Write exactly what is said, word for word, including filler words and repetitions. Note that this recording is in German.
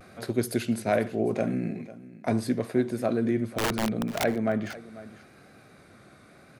touristischen Zeit, wo dann alles überfüllt ist, alle Läden voll sind und allgemein die